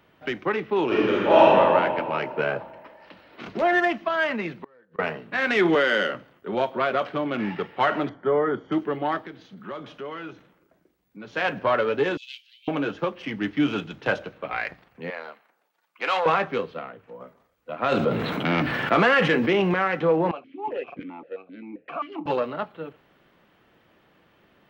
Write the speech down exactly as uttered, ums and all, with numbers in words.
Be pretty foolish to involve a racket like that. Where do they find these bird brains? Anywhere. They walk right up to them in department stores, supermarkets, drugstores. And the sad part of it is, the woman is hooked, she refuses to testify. Yeah. You know who I feel sorry for? The husbands. Uh. Imagine being married to a woman foolish enough and, and comfortable enough to